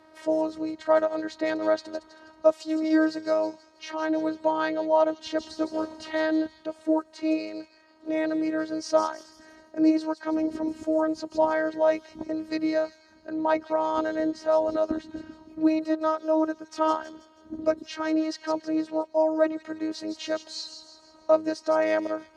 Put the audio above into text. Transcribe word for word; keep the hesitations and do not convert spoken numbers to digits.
full as we try to understand the rest of it. A few years ago, China was buying a lot of chips that were ten to fourteen nanometers in size. And these were coming from foreign suppliers like NVIDIA and Micron and Intel and others. We did not know it at the time, but Chinese companies were already producing chips of this diameter.